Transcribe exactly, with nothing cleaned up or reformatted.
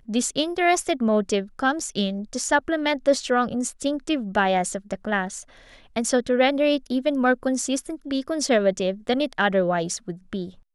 Disinterested motive comes in to supplement the strong instinctive bias of the class, and so to render it even more consistently conservative than it otherwise would be.